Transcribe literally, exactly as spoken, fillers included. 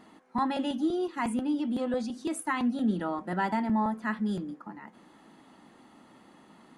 حاملگی هزینه بیولوژیکی سنگینی را به بدن ما تحمیل می‌کند.